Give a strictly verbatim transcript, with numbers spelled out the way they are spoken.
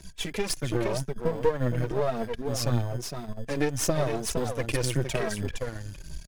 She kissed the she girl, kissed the girl who Bernard had loved inside, inside, and in silence was the kiss returned.